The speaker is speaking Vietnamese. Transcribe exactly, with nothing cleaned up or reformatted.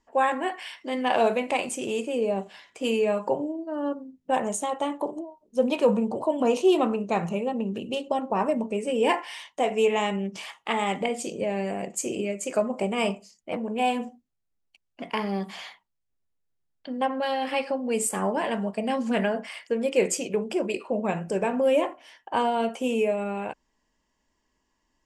Quan á, nên là ở bên cạnh chị ấy thì, ờ, thì, ờ, cũng, ơ, gọi là, sao ta, cũng giống như, kiểu, mình cũng không mấy khi mà mình cảm thấy là mình bị bi quan quá về một cái gì á. Tại vì là à, đây chị, ờ, chị, ờ, chị có một cái này, em muốn nghe không? À, năm, a, hai không một sáu á, là một cái năm mà nó giống như, kiểu, chị đúng kiểu bị khủng hoảng tuổi ba mươi á. Ờ, thì, ờ